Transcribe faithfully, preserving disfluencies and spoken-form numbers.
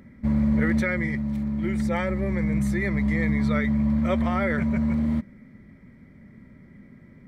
Every time you lose sight of him and then see him again, he's like up higher.